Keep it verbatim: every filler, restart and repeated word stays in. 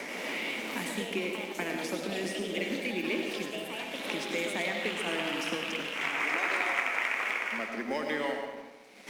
Así que para nosotros es un gran privilegio que ustedes hayan pensado en nosotros. Matrimonio